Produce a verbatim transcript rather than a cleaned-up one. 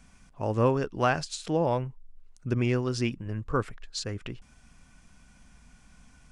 Although it lasts long, the meal is eaten in perfect safety.